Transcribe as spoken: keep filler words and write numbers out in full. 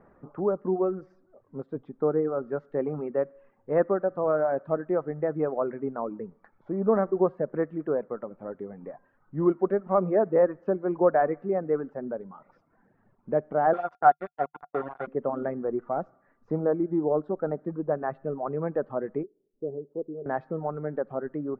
two approvals, Mister Chitore was just telling me that Airport Authority of India we have already now linked. So you don't have to go separately to Airport Authority of India. You will put it from here, there itself will go directly and they will send the remarks. That trial has started, I will make it online very fast. Similarly, we've also connected with the National Monument Authority. So henceforth, even National Monument Authority, you